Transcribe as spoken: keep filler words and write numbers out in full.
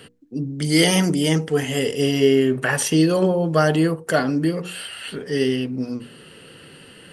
Bien, bien, pues eh, eh, ha sido varios cambios. eh,